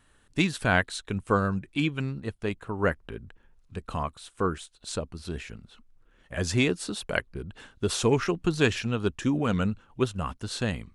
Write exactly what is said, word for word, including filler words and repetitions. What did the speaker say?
These facts confirmed even if they corrected Lecoq's first suppositions. As he had suspected, the social position of the two women was not the same.